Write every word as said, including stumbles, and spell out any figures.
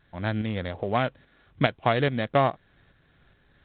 ของนั่นนี่อะไรผมว่าแมตช์พอยต์เล่มเนี้ยก็